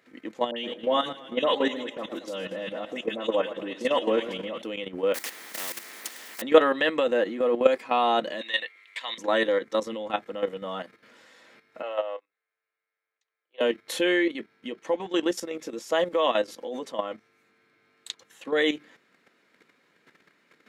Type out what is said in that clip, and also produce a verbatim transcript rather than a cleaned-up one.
You're playing one, you're not leaving the comfort zone, and I think another way to put it is you're not working, you're not doing any work. Um, and you got to remember that you got to work hard, and then it comes later. It doesn't all happen overnight. Um, you know, two, you, you're probably listening to the same guys all the time. Three,